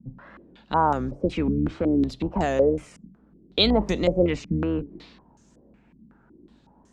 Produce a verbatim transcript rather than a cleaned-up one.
um, situations, because in the fitness industry,